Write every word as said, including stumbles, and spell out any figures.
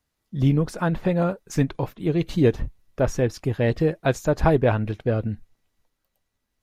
Linux-Anfänger sind oft irritiert, dass selbst Geräte als Datei behandelt werden.